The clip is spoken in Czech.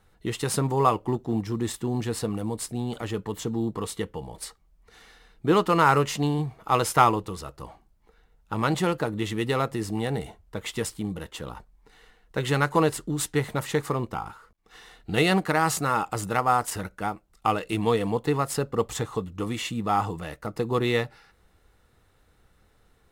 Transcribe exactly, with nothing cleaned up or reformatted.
Ještě jsem volal klukům judistům, že jsem nemocný a že potřebuju prostě pomoc. Bylo to náročný, ale stálo to za to. A manželka, když věděla ty změny, tak štěstím brečela. Takže nakonec úspěch na všech frontách. Nejen krásná a zdravá dcerka, ale i moje motivace pro přechod do vyšší váhové kategorie